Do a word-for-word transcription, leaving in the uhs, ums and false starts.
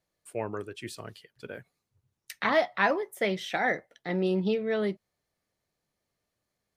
performer that you saw in camp today? I, I would say Sharp. I mean, he really